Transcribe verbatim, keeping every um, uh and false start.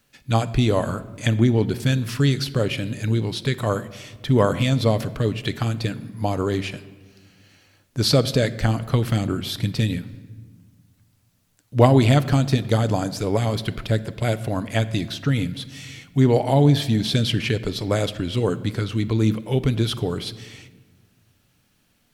not P R, and we will defend free expression, and we will stick our to our hands-off approach to content moderation. The Substack co-founders continue. While we have content guidelines that allow us to protect the platform at the extremes, we will always view censorship as a last resort because we believe open discourse